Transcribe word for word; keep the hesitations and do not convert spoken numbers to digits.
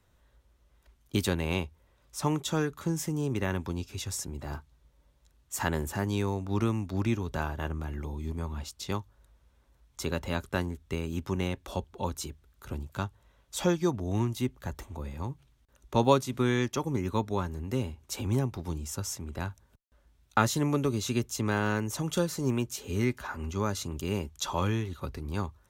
예전에 성철 큰스님이라는 분이 계셨습니다. 산은 산이요 물은 물이로다 라는 말로 유명하시죠. 제가 대학 다닐 때 이분의 법어집, 그러니까 설교 모음집 같은 거예요. 법어집을 조금 읽어보았는데 재미난 부분이 있었습니다. 아시는 분도 계시겠지만 성철 스님이 제일 강조하신 게 절이거든요.